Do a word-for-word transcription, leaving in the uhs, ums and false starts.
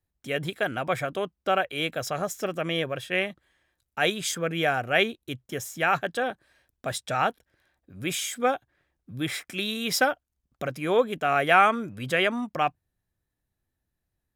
नवत्यधिकनवशतोत्तरएकसहस्रतमे वर्षे ऐश्वर्या रै इत्यस्याः च पश्चात् विश्वविश्लीसप्रतियोगितायां विजयं प्राप्नोत्।